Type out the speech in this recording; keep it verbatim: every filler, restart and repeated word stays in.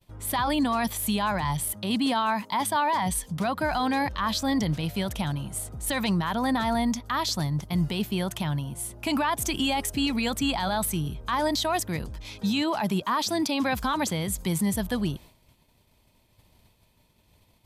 Sally North C R S, A B R, S R S, broker owner, Ashland and Bayfield counties. Serving Madeline Island, Ashland, and Bayfield counties. Congrats to E X P Realty L L C, Island Shores Group. You are the Ashland Chamber of Commerce's Business of the Week.